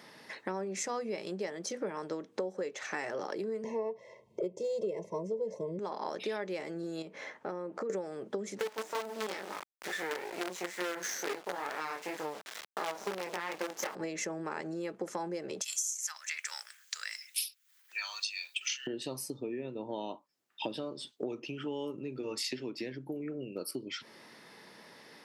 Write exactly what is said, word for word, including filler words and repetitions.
然后你稍远一点的基本上都都会拆了，因为它第一点房子会很老，第二点你嗯、呃、各种东西都不方便了，就是尤其是水管啊这种，呃后面大家也都讲卫生嘛，你也不方便每天洗澡这种。对，了解。就是像四合院的话，好像我听说那个洗手间是共用的，厕所是。